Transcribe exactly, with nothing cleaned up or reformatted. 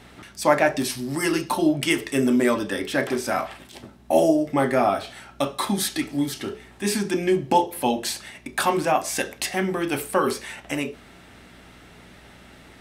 So I got this really cool gift in the mail today. Check this out. Oh my gosh, Acoustic Rooster. This is the new book, folks. It comes out September the first, and it